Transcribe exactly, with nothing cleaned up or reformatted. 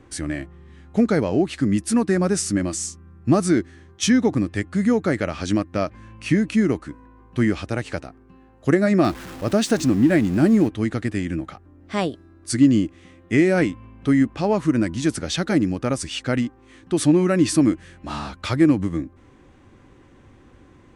ですよね。今回は大きくみっつのテーマで進めます。まず、中国のテック業界から始まったきゅうきゅうろくという働き方。これが今、私たちの未来に何を問いかけているのか。はい。次に、エーアイ というパワフルな技術が社会にもたらす光とその裏に潜む、まあ、影の部分。